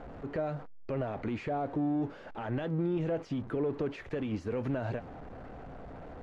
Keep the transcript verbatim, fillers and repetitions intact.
plná plyšáků a nad ní hrací kolotoč, který zrovna hra.